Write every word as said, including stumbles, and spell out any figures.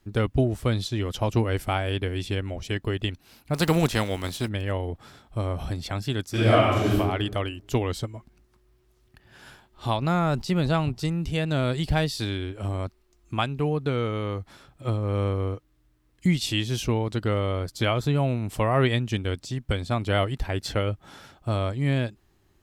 的部分是有超出 F I A 的一些某些规定。那这个目前我们是没有呃很详细的资料，就是法拉利到底做了什么。好，那基本上今天呢，一开始呃蛮多的呃预期是说，这个只要是用 Ferrari engine 的，基本上只要有一台车，呃，因为